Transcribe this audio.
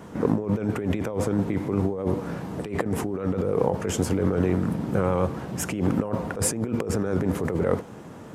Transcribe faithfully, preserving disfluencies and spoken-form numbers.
more than twenty thousand people who have taken food under the Operation Suleimani uh, scheme. Not a single person has been photographed.